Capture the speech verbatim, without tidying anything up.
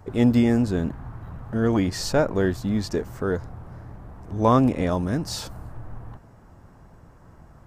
Indians and early settlers used it for lung ailments.